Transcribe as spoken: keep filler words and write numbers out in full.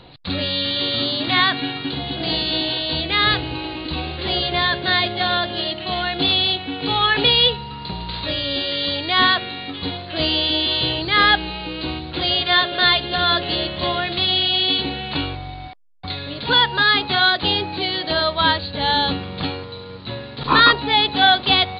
Clean up, clean up, clean up my doggy for me, for me. Clean up, clean up, clean up my doggy for me. We put my dog into the wash tub. Mom say go get